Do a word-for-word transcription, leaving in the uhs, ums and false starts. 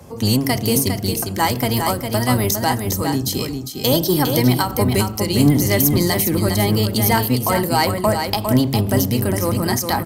Clean करके simply apply करें और पंद्रह मिनट बाद धो लीजिए। एक ही हफ्ते में आपको बेहतरीन रिजल्ट्स मिलना शुरू हो जाएंगे। इजाफी ऑयल गायब और एक्ने पिंपल्स भी कंट्रोल होना स्टार्ट